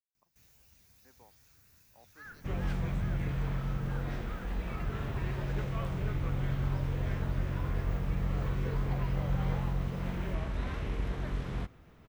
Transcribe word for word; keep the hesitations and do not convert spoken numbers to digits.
Mais bon, on peut...